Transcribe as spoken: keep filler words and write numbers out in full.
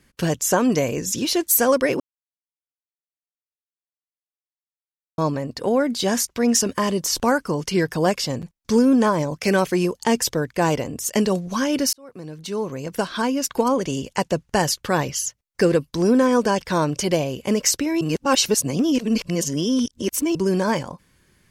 But some days you should celebrate with a moment or just bring some added sparkle to your collection. Blue Nile can offer you expert guidance and a wide assortment of jewelry of the highest quality at the best price. Go to Blue Nile dot com today and experience Blue Nile.